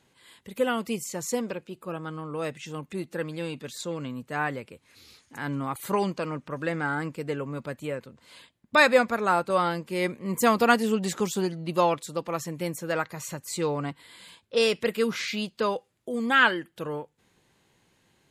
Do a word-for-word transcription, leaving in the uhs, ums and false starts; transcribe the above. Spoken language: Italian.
Perché la notizia sembra piccola ma non lo è, ci sono più di tre milioni di persone in Italia che hanno, affrontano il problema anche dell'omeopatia. Poi abbiamo parlato anche, siamo tornati sul discorso del divorzio dopo la sentenza della Cassazione, e perché è uscito un altro